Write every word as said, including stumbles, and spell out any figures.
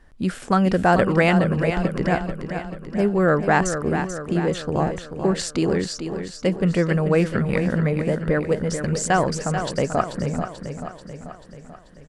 You flung it about at random and they picked it up. They were a rascally, thievish lot, horse stealers. They've been driven away from here, or maybe they'd bear witness themselves how much they got from me.